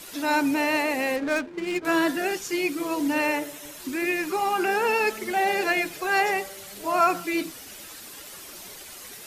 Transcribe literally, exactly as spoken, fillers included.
Jamais le petit vin de Sigournay, buvons-le clair et frais, profite